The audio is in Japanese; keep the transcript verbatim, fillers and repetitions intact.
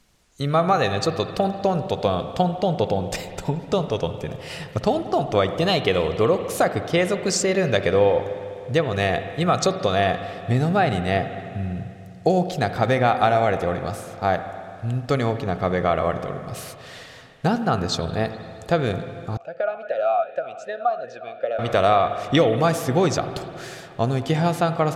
今までねちょっとトントントトントントントトンってトントントトンってねトントンとは言ってないけど泥臭く継続しているんだけど、でもね今ちょっとね目の前にね、うん、大きな壁が現れております。はい、本当に大きな壁が現れております。何なんでしょうね。多分傍から見たら、多分いちねんまえの自分から見たら、いやお前すごいじゃんと、あの池原さんから